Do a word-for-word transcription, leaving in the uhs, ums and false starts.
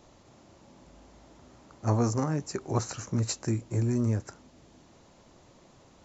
а вы знаете остров мечты или нет